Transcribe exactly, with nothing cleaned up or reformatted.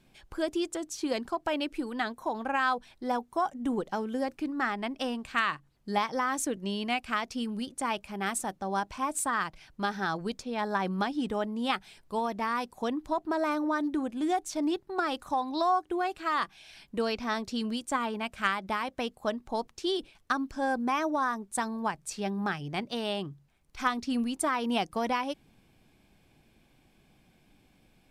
เพื่อที่จะเฉือนเข้าไปในผิวหนังของเราแล้วก็ดูดเอาเลือดขึ้นมานั่นเองค่ะและล่าสุดนี้นะคะทีมวิจัยคณะสัตวแพทยศาสตร์มหาวิทยาลัยมหิดลเนี่ยก็ได้ค้นพบแมลงวันดูดเลือดชนิดใหม่ของโลกด้วยค่ะโดยทางทีมวิจัยนะคะได้ไปค้นพบที่อำเภอแม่วางจังหวัดเชียงใหม่นั่นเองทางทีมวิจัยเนี่ยก็ได้ให้